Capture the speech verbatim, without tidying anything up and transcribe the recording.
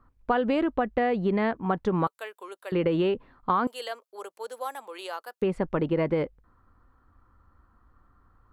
பல்வேறுபட்ட இன மற்றும் மக்கள் குழுக்களிடையே ஆங்கிலம் ஒரு பொதுவான மொழியாக பேசப்படுகிறது.